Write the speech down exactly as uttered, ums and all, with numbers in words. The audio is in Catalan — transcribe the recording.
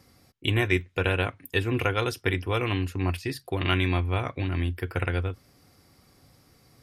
Inèdit per ara, és un regal espiritual on em submergisc quan l'ànima va una mica carregada.